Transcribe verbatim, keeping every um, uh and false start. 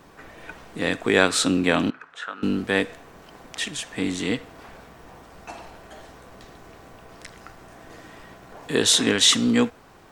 예, 구약성경 천백칠십 페이지 에스겔 십육